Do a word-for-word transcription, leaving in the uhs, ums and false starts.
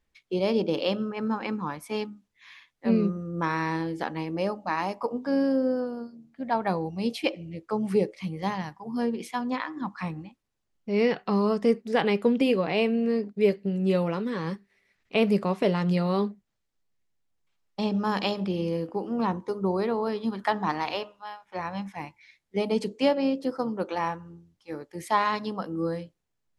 Thì đấy, thì để em em em hỏi xem. Ừm. Ừm, mà dạo này mấy ông bà ấy cũng cứ cứ đau đầu mấy chuyện công việc, thành ra là cũng hơi bị xao nhãng học hành đấy. Thế à? Ờ, thế dạo này công ty của em việc nhiều lắm hả? Em thì có phải làm nhiều không? Em á, em thì cũng làm tương đối thôi, nhưng mà căn bản là em á, phải làm em phải lên đây trực tiếp ấy, chứ không được làm kiểu từ xa như mọi người.